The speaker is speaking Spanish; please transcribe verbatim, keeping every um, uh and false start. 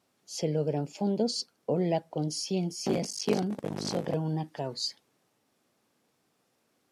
Se logran fondos o la concienciación sobre una causa.